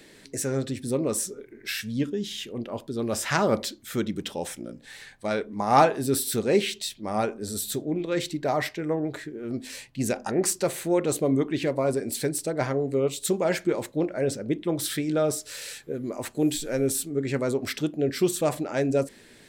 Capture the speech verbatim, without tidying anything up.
ist das natürlich besonders schwierig und auch besonders hart für die Betroffenen. Weil mal ist es zu Recht, mal ist es zu Unrecht, die Darstellung, äh, diese Angst davor, dass man möglicherweise ins Fenster gehangen wird, zum Beispiel aufgrund eines Ermittlungsfehlers, äh, aufgrund eines möglicherweise umstrittenen Schusswaffeneinsatzes.